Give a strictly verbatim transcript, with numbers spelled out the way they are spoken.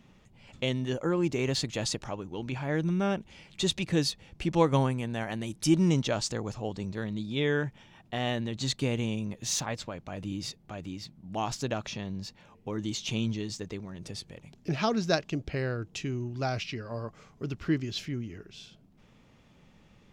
And the early data suggests it probably will be higher than that, just because people are going in there and they didn't adjust their withholding during the year, and they're just getting sideswiped by these by these loss deductions or these changes that they weren't anticipating. And how does that compare to last year or, or the previous few years?